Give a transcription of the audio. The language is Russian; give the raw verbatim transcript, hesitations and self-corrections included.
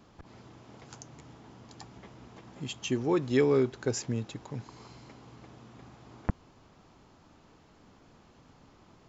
из чего делают косметику?